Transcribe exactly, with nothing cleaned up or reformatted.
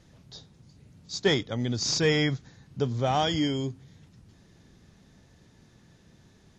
state. I'm going to save the value